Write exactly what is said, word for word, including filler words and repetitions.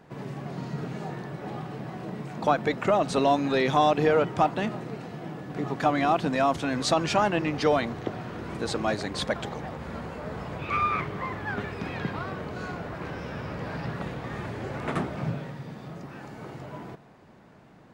Quite big crowds along the Hard here at Putney. People coming out in the afternoon sunshine and enjoying this amazing spectacle.